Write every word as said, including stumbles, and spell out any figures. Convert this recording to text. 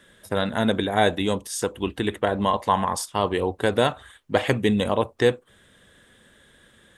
مثلا أنا بالعادة يوم السبت قلت لك بعد ما أطلع مع أصحابي أو كذا، بحب إني أرتب